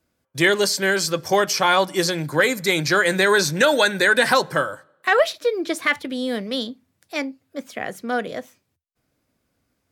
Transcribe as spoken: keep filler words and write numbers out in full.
Dear listeners, the poor child is in grave danger and there is no one there to help her. I wish it didn't just have to be you and me, and Mister Asmodeus.